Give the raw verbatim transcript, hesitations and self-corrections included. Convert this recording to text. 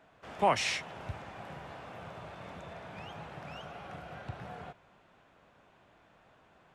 Posh.